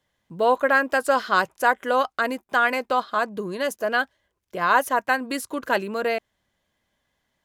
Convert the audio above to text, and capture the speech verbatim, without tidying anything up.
बोकडान ताचो हात चाटलो आनी ताणें तो हात धुयनासतना त्याच हातान बिस्कूट खाली मरे.